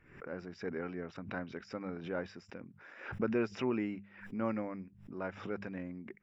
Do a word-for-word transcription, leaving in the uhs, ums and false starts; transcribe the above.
as I said earlier, sometimes external G I system, but there's truly no known life-threatening